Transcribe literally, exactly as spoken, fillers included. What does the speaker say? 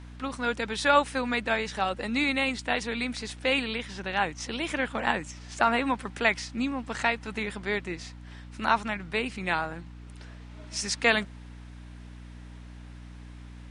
ploeggenoten hebben zoveel medailles gehaald. En nu ineens tijdens de Olympische Spelen liggen ze eruit. Ze liggen er gewoon uit. Ze staan helemaal perplex. Niemand begrijpt wat hier gebeurd is. Vanavond naar de B-finale. Dus het is kennelijk